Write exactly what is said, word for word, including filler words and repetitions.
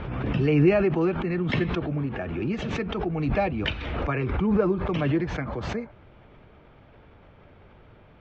la idea de poder tener un centro comunitario. Y ese centro comunitario para el Club de Adultos Mayores San José